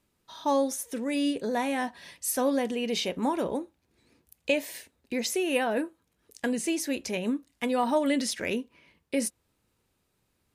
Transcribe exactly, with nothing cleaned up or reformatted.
Hull's three-layer soul-led leadership model, if your C E O and the C-suite team and your whole industry is